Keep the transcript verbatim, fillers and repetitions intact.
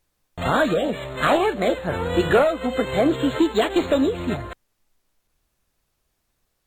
Oh, yes, I have met her, the girl who pretends to seek Yaquis Benicio.